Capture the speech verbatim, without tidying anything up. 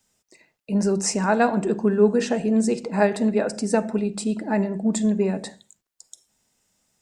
In sozialer und ökologischer Hinsicht erhalten wir aus dieser Politik einen guten Wert.